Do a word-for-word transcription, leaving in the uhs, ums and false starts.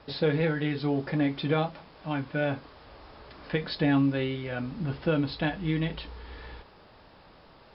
So here it is all connected up. I've uh, fixed down the, um, the thermostat unit.